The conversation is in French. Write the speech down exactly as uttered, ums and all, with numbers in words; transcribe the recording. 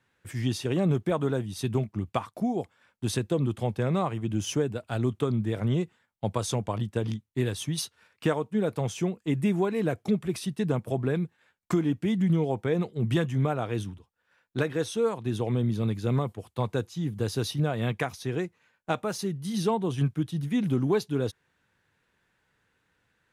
réfugiés syriens ne perdent la vie. C'est donc le parcours de cet homme de trente et un ans, arrivé de Suède à l'automne dernier, en passant par l'Italie et la Suisse, qui a retenu l'attention et dévoilé la complexité d'un problème que les pays de l'Union européenne ont bien du mal à résoudre. L'agresseur, désormais mis en examen pour tentative d'assassinat et incarcéré, a passé dix ans dans une petite ville de l'ouest de la Suisse.